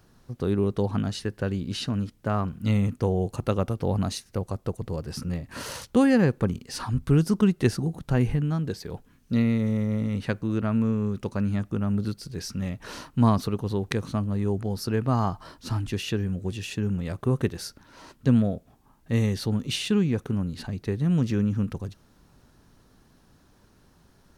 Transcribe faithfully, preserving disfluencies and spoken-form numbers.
あといろいろとお話してたり、一緒に行った、えー、と方々とお話してて分かったことはですね、どうやらやっぱりサンプル作りってすごく大変なんですよ。えー、ひゃくグラム とか にひゃくグラム ずつですね、まあそれこそお客さんが要望すればさんじゅっしゅるいもごじゅっしゅるいも焼くわけです。でも、えー、そのいっしゅるい焼くのに最低でもじゅうにふんとか